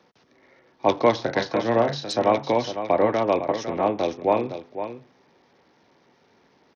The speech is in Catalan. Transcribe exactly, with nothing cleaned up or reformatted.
El cost d'aquestes hores serà el cost per hora del personal del qual